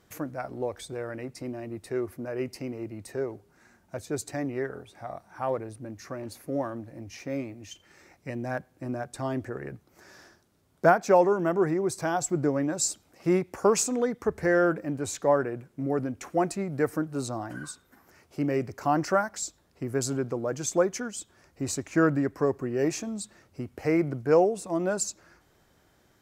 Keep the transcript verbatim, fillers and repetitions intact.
different that looks there in eighteen ninety-two from that eighteen eighty-two. That's just ten years, how, how it has been transformed and changed in that, in that time period. Batchelder, remember, he was tasked with doing this. He personally prepared and discarded more than twenty different designs. He made the contracts, he visited the legislatures, he secured the appropriations, he paid the bills on this.